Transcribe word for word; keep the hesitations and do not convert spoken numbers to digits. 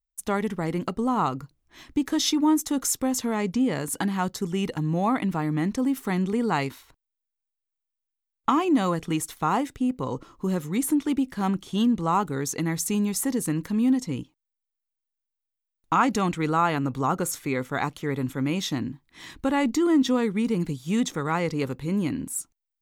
started writing a blog because she wants to express her ideas on how to lead a more environmentally friendly life. I know at least five people who have recently become keen bloggers in our senior citizen community. I don't rely on the blogosphere for accurate information, but I do enjoy reading the huge variety of opinions.